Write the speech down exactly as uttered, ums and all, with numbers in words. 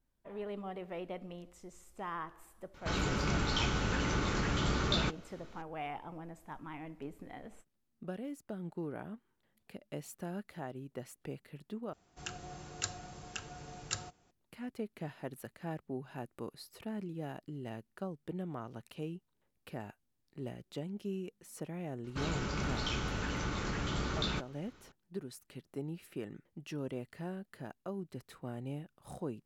It really motivated me to start the process of getting to the point where I want to start my own business. برز بانگورا که استا کاری دست پی کردووە. کاتێک کە هەرزەکار بوو هات بۆ ئوسترالیا لەگەڵ بنەماڵەکەی کە لە جەنگی سرایە لیۆن ئەو دەڵێت دروستکردنی فیلم جۆرێکە کە ئەو دەتوانێت خۆی